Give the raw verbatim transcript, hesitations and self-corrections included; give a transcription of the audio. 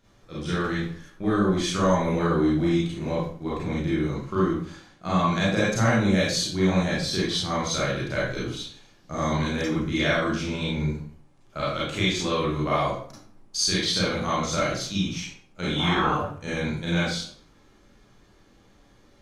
observing where are we strong and where are we weak and what, what can we do to improve. Um, at that time, we had we only had six homicide detectives, um, and they would be averaging a, a caseload of about six, seven homicides each a year, wow. and and that's